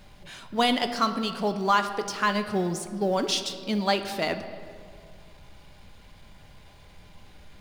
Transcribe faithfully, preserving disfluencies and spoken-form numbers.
When a company called Life Botanicals launched in late February,